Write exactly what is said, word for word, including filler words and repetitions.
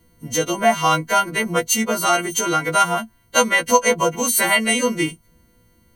ਜਦੋਂ ਮੈਂ ਹਾਂਗਕਾਂਗ ਦੇ ਮੱਛੀ ਬਾਜ਼ਾਰ ਵਿੱਚੋਂ ਲੰਘਦਾ ਹਾਂ ਤਾਂ ਮੈਥੋਂ ਇਹ ਬਦਬੂ ਸਹਿਣ ਨਹੀਂ ਹੁੰਦੀ।